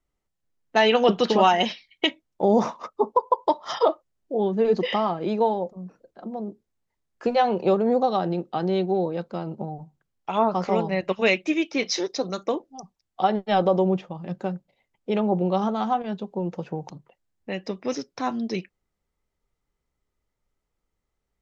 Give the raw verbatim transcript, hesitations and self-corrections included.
나 이런 것도 오토바이. 좋아해. 어, 어, 되게 좋다. 이거 음. 한번 그냥 여름 휴가가 아니, 아니고 약간, 어, 아, 그러네. 가서, 너무 액티비티에 치우쳤나 또? 어, 아니야, 나 너무 좋아. 약간 이런 거 뭔가 하나 하면 조금 더 좋을 것 같아. 네, 또 뿌듯함도